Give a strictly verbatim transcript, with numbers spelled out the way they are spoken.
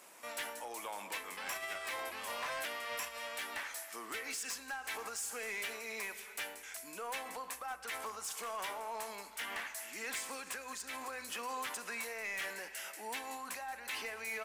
Hold on, brother man, you gotta hold on. The race is not for the swift, no, but battle for the strong. It's for those who endure to the end. Ooh, gotta carry on.